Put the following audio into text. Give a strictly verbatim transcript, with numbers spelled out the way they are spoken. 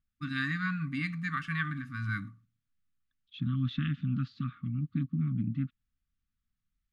غالبا بيكذب عشان يعمل اللي في مزاجه. عشان هو شايف ان ده الصح وممكن يكون ما بيكدبش.